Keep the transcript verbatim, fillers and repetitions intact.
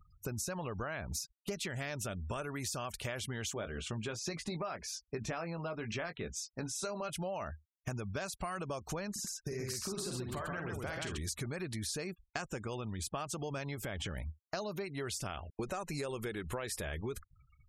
than similar brands. Get your hands on buttery soft cashmere sweaters from just sixty bucks, Italian leather jackets, and so much more. And the best part about Quince, they exclusively partner with factories committed to safe, ethical, and responsible manufacturing. Elevate your style without the elevated price tag with